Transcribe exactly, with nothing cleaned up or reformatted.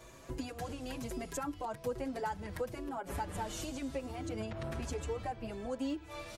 PM Modi ने, जिसमें Trump और पुतिन, व्लादिमीर पुतिन और साथ साथ शी जिनपिंग हैं, जिन्हें पीछे छोड़कर पीएम मोदी